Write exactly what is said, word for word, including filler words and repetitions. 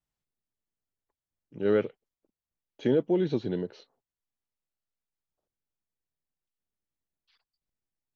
Y a ver, ¿Cinépolis o Cinemex?